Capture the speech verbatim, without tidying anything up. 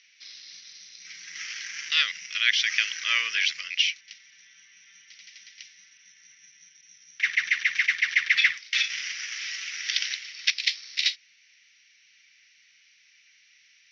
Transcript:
Oh, that actually killed him. Oh, there's a bunch.